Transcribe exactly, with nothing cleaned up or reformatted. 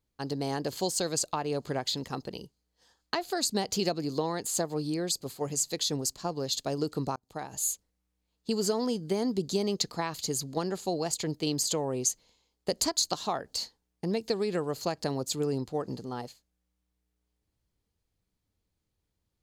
On Demand, a full-service audio production company. I first met T W Lawrence several years before his fiction was published by Luckenbach Press. He was only then beginning to craft his wonderful Western-themed stories that touch the heart and make the reader reflect on what's really important in life.